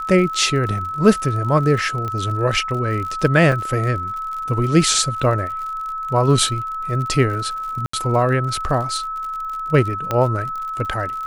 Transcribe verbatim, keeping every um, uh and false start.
They cheered him, lifted him on their shoulders, and rushed away to demand for him the release of Darnay, while Lucy, in tears, with Mister Laurie and Miss Pross, waited all night for tidings.